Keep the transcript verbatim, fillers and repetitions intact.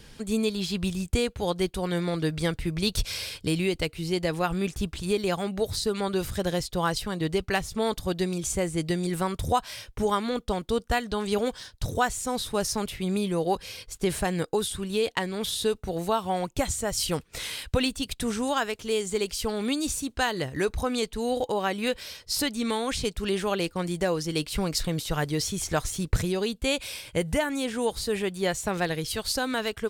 d'inéligibilité pour détournement de biens publics. L'élu est accusé d'avoir multiplié les remboursements de frais de restauration et de déplacement entre deux mille seize et deux mille vingt-trois pour un montant total d'environ trois cent soixante-huit mille euros. Stéphane Ossoulier annonce ce pourvoi en cassation. Politique toujours avec les élections municipales. Le premier tour aura lieu ce dimanche et tous les jours les candidats aux élections expriment sur Radio six leurs six priorités. Dernier jour ce jeudi à Saint-Valery-sur-Somme avec le